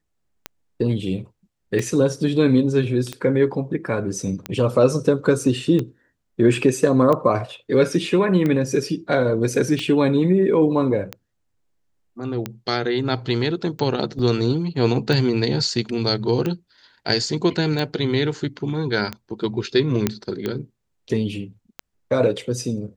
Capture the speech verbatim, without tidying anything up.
Entendi. Esse lance dos domínios às vezes fica meio complicado, assim. Já faz um tempo que eu assisti, eu esqueci a maior parte. Eu assisti o anime, né? Você, assi- ah, você assistiu o anime ou o mangá? Mano, eu parei na primeira temporada do anime, eu não terminei a segunda agora. Aí assim que eu terminei a primeira, eu fui pro mangá, porque eu gostei muito, tá ligado? Entendi. Cara, tipo assim.